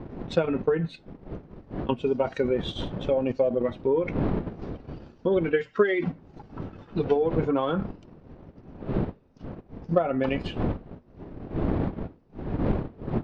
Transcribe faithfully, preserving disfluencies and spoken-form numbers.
toner print onto the back of this tiny fiberglass board. What we're going to do is preheat the board with an iron, about a minute.